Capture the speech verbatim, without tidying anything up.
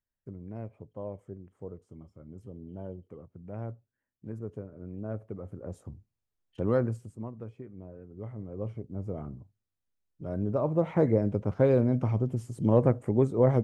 منها تحطها في الفوركس مثلا، نسبة منها بتبقى في الذهب، نسبة منها بتبقى في الأسهم. تنويع الاستثمار ده شيء ما الواحد ما يقدرش يتنازل عنه، لأن ده أفضل حاجة. أنت تخيل إن أنت حطيت استثماراتك في جزء واحد